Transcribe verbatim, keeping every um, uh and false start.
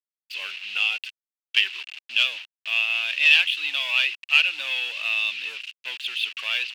are not favorable. No. Uh, and actually, you know, I, I don't know um, if folks are surprised